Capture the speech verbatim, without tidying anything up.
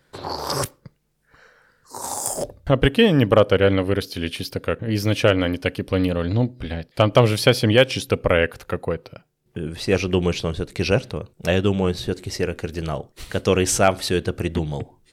А прикинь, они брата реально вырастили чисто как... Изначально они так и планировали. Ну, блядь. Там, там же вся семья чисто проект какой-то. Все же думают, что он все-таки жертва. А я думаю, он все-таки серый кардинал, который сам все это придумал.